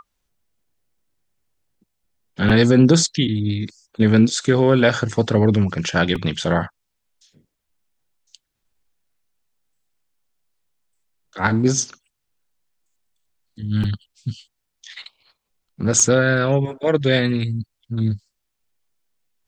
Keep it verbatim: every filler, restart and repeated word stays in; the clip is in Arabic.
انا ليفاندوسكي ليفاندوسكي هو اللي اخر فتره برضو ما كانش عاجبني بصراحه. عجز. مم. بس آه، هو برضو يعني. مم.